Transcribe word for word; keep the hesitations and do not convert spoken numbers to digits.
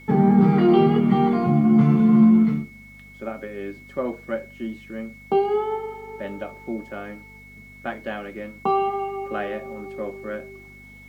So that bit is twelfth fret G string, bend up full tone, back down again, play it on the twelfth fret,